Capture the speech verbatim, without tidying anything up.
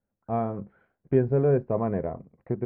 Ah, piénsalo de esta manera. ¿Qué te